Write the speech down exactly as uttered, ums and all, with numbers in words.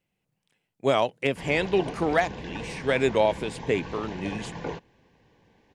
Well, if handled correctly, shredded office paper, news